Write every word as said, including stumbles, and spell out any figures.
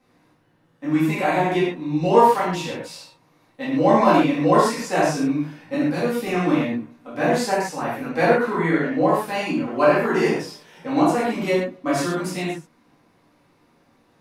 And we think, I got to get more friendships, and more money, and more success, and, and a better family, and a better sex life, and a better career, and more fame, or whatever it is. And once I can get my circumstance